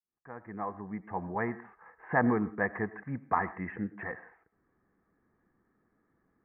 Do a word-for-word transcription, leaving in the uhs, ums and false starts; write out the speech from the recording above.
Genauso wie Tom Waits, Samuel Beckett wie baltischen Jazz.